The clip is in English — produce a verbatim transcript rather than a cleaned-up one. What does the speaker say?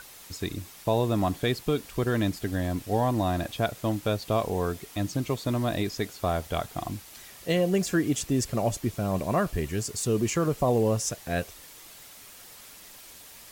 See. Follow them on Facebook, Twitter, and Instagram, or online at chat film fest dot org and central cinema eight six five dot com. And links for each of these can also be found on our pages, so be sure to follow us at